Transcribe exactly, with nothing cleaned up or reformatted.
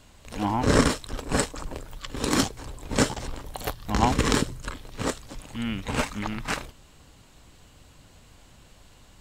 Aha. Aha. Mm. Mhm.